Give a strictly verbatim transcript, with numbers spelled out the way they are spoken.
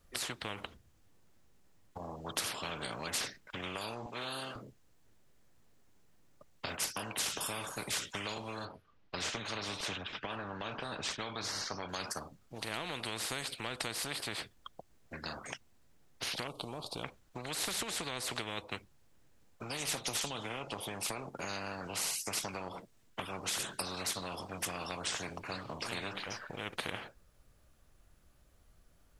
Zypern. Oh, gute Frage, aber ich glaube, als Amtssprache, ich glaube, also ich bin gerade so zwischen Spanien und Malta, ich glaube, es ist aber Malta. Ja, Mann, du hast recht, Malta ist richtig. Ja. Stark gemacht, ja. Wusstest du es oder hast du geraten? Nee, ich habe das schon mal gehört, auf jeden Fall, äh, dass, dass man da auch Arabisch, also dass man da auch auf jeden Fall Arabisch reden kann und redet. Okay. okay.